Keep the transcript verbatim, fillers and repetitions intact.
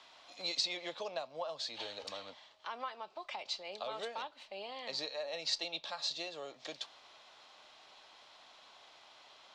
You, so you're recording that. What else are you doing at the moment? I'm writing my book, actually. Oh, my autobiography, really? Yeah. Is it uh, any steamy passages or a good...